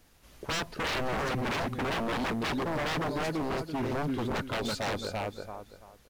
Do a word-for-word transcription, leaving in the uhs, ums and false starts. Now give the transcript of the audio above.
Quatro homens brancos na mão, baseados aqui juntos na calçada.